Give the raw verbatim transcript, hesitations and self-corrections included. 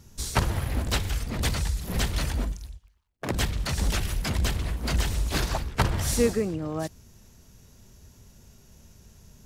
すぐに終わる。